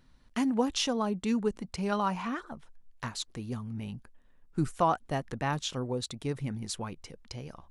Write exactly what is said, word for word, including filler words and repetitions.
"And what shall I do with the tail I have?" asked the young mink, who thought that the bachelor was to give him his white-tipped tail.